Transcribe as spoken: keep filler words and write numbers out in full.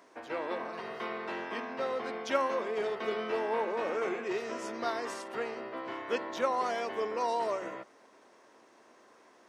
Joy, you know the joy of the Lord is my strength, the joy of the Lord